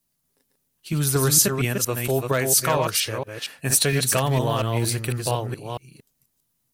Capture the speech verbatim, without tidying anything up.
He was the recipient of a Fulbright Scholarship and studied gamelan music in Bali.